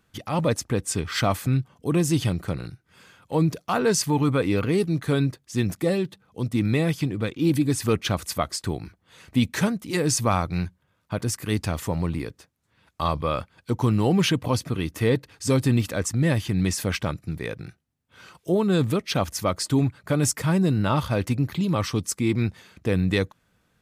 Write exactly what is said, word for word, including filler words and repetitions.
Arbeitsplätze schaffen oder sichern können. Und alles, worüber ihr reden könnt, sind Geld und die Märchen über ewiges Wirtschaftswachstum. Wie könnt ihr es wagen, hat es Greta formuliert. Aber ökonomische Prosperität sollte nicht als Märchen missverstanden werden. Ohne Wirtschaftswachstum kann es keinen nachhaltigen Klimaschutz geben, denn der